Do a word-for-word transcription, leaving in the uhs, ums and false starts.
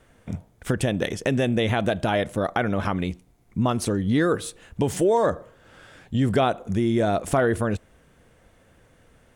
for ten days. And then they have that diet for I don't know how many months or years before you've got the uh, fiery furnace.